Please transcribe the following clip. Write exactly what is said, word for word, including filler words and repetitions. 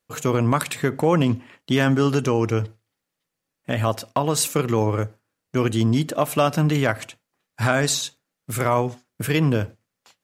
door een machtige koning die hem wilde doden. Hij had alles verloren door die niet aflatende jacht: huis, vrouw, vrienden.